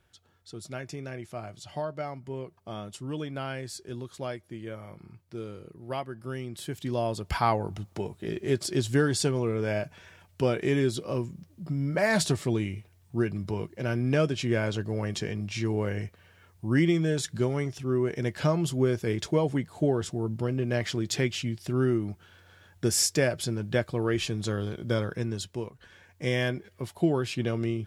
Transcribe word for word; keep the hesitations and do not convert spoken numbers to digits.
So it's nineteen ninety-five. It's a hardbound book. Uh, it's really nice. It looks like the um, the Robert Greene's fifty Laws of Power book. It, it's it's very similar to that, but it is a masterfully written book, and I know that you guys are going to enjoy reading this, going through it, and it comes with a twelve-week course where Brendan actually takes you through the steps and the declarations are, that are in this book. And of course, you know me